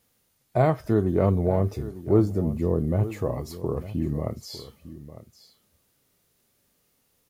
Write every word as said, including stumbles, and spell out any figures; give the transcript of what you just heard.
After the Unwanted, Wisdom joined Metros for a few months.